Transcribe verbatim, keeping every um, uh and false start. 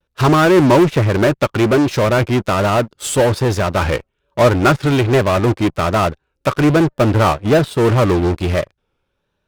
ہمارے مئو شہر میں تقریباً شعراء کی تعداد سو سے زیادہ ہے اور نثر لکھنے والوں کی تعداد تقریباً پندرہ یا سولہ لوگوں کی ہے۔